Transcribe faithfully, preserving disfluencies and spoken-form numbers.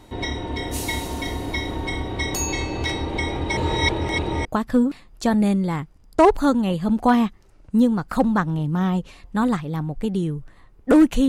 Quá khứ, cho nên là tốt hơn ngày hôm qua nhưng mà không bằng ngày mai, nó lại là một cái điều đôi khi